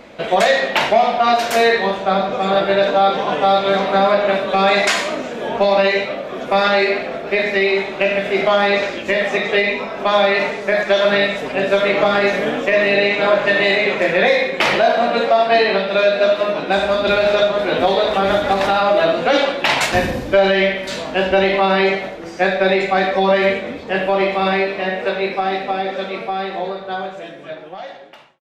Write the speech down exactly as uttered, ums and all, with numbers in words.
Pore kontakty, konstantna wyleta, kontakty, five, forty, five, fifty, ten fifty-five, ten sixty, five, ten seventy, ten seventy-five, ten eighty, ten eighty, ten eighty, eleven hundred, eleven hundred, eleven hundred, eleven hundred, hold it, minus, come down, eleven hundred, ten thirty, ten thirty-five, ten thirty-five, forty, ten forty-five, ten seventy-five, five seventy-five, hold it now, it's ten seventy-five.